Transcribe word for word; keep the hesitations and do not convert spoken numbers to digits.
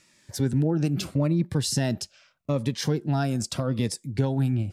with more than twenty percent of Detroit Lions targets going